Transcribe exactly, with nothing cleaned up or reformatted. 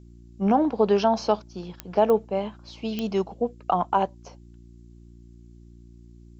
Nombre de gens sortirent, galopèrent, suivis de groupes en hâte.